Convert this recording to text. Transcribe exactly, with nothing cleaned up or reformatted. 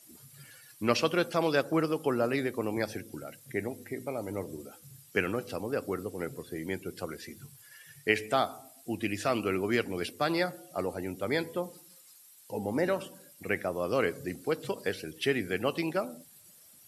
Nosotros estamos de acuerdo con la Ley de Economía Circular, que no quepa la menor duda, pero no estamos de acuerdo con el procedimiento establecido. Está utilizando el Gobierno de España a los ayuntamientos como meros recaudadores de impuestos, es el sheriff de Nottingham,